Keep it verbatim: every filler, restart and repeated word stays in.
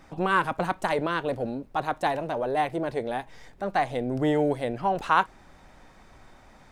มากครับประทับใจมากเลยผมประทับใจตั้งแต่วันแรกที่มาถึงแล้วตั้งแต่เห็นวิวเห็นห้องพัก